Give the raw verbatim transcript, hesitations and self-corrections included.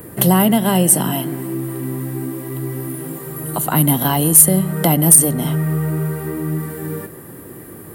kleine Reise ein. Auf eine Reise deiner Sinne.